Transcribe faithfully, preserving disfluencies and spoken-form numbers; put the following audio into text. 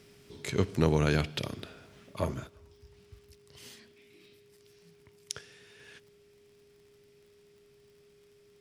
och öppna våra hjärtan. Amen.